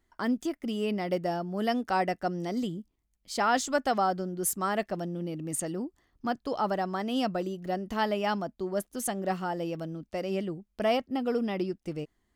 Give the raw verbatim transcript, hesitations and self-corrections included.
ಅಂತ್ಯಕ್ರಿಯೆ ನಡೆದ ಮುಲಂಕಾಡಕಂನಲ್ಲಿ ಶಾಶ್ವತವಾದೊಂದು ಸ್ಮಾರಕವನ್ನು ನಿರ್ಮಿಸಲು ಮತ್ತು ಅವರ ಮನೆಯ ಬಳಿ ಗ್ರಂಥಾಲಯ ಮತ್ತು ವಸ್ತುಸಂಗ್ರಹಾಲಯವನ್ನು ತೆರೆಯಲು ಪ್ರಯತ್ನಗಳು ನಡೆಯುತ್ತಿವೆ.